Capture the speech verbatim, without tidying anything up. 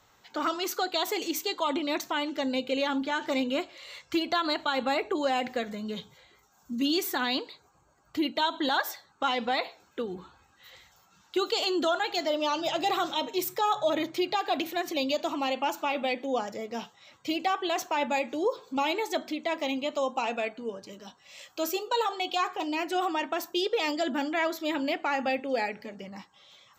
तो हम इसको कैसे, इसके कोऑर्डिनेट्स फाइंड करने के लिए हम क्या करेंगे, थीटा में पाई बाय टू ऐड कर देंगे, B sine theta plus pi by two, क्योंकि इन दोनों के दरमियान में अगर हम अब इसका और थीटा का डिफरेंस लेंगे तो हमारे पास पाई बाय टू आ जाएगा। Theta plus pi by two minus जब थीटा करेंगे तो वो पाई बाय टू हो जाएगा। तो सिंपल हमने क्या करना है, जो हमारे पास पी पे एंगल बन रहा है उसमें हमने पाई बाय टू ऐड कर देना है।